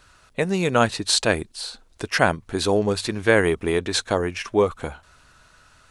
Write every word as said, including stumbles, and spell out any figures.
In the United States, the tramp is almost invariably a discouraged worker.